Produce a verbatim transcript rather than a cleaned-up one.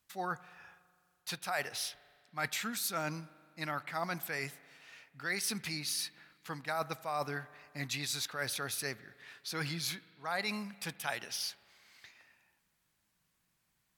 For to Titus, my true son in our common faith, grace and peace from God the Father and Jesus Christ our Savior. So he's writing to Titus.